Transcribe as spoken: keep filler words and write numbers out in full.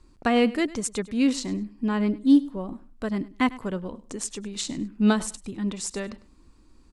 By a good distribution, not an equal, but an equitable distribution must be understood.